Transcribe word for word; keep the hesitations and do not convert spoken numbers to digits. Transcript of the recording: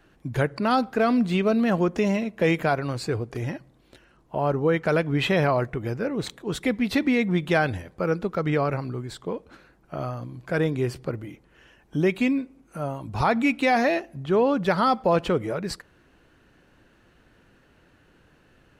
घटनाक्रम जीवन में होते हैं, कई कारणों से होते हैं, और वो एक अलग विषय है ऑल टुगेदर। उस, उसके पीछे भी एक विज्ञान है, परंतु कभी और हम लोग इसको आ, करेंगे इस पर भी। लेकिन आ, भाग्य क्या है? जो जहां पहुंचोगे, और इस